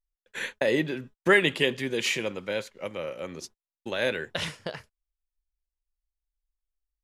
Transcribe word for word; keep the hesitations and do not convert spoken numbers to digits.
Hey, Brittany can't do that shit on the basket on the on the ladder.